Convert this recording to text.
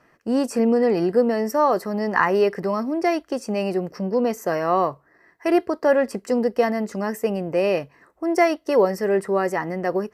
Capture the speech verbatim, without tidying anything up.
이 질문을 읽으면서 저는 아이의 그동안 혼자 있기 진행이 좀 궁금했어요. 해리포터를 집중 듣게 하는 중학생인데 혼자 있기 원서를 좋아하지 않는다고